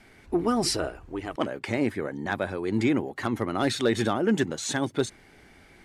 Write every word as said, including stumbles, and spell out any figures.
Well, sir, we have... Well, okay, if you're a Navajo Indian or come from an isolated island in the South Pacific...